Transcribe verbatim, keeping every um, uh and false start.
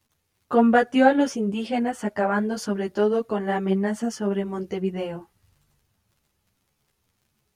Combatió a los indígenas acabando sobre todo con la amenaza sobre Montevideo.